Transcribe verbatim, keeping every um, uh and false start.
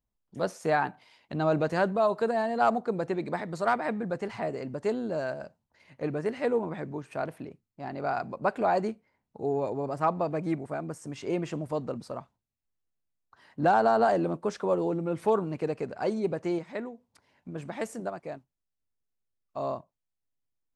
بس يعني انما الباتيهات بقى وكده يعني لا، ممكن باتيه بيجي بحب بصراحه، بحب الباتيه الحادق. الباتيه ال- الباتيه الحلو ما بحبوش، مش عارف ليه يعني، ب- ب- باكله عادي و- وببقى ساعات ب- بجيبه فاهم، بس مش ايه، مش المفضل بصراحه. لا لا لا، اللي من الكشك برضه واللي من الفرن كده كده، اي باتيه حلو مش بحس ان ده مكانه. اه